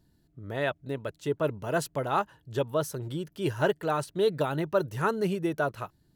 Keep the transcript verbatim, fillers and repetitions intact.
मैं अपने बच्चे पर बरस पड़ा जब वह संगीत की हर क्लास में गाने पर ध्यान नहीं देता था।